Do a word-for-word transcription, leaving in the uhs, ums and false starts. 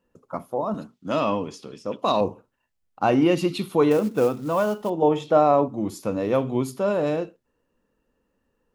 Cafona? Não, eu estou em São Paulo. Aí a gente foi andando, não era tão longe da Augusta, né? E Augusta é